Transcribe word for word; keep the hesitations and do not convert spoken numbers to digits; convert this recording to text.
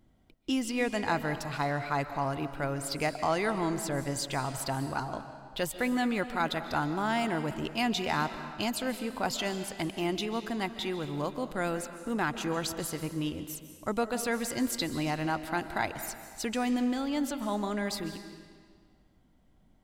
Easier than ever to hire high-quality pros to get all your home service jobs done well. Just bring them your project online or with the Angie app, answer a few questions, and Angie will connect you with local pros who match your specific needs. Or book a service instantly at an upfront price. So join the millions of homeowners who...